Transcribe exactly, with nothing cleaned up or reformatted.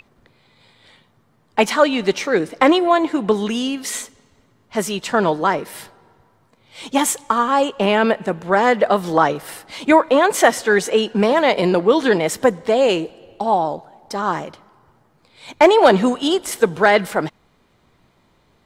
I tell you the truth, anyone who believes has eternal life. Yes, I am the bread of life. Your ancestors ate manna in the wilderness, but they all died. Anyone who eats the bread from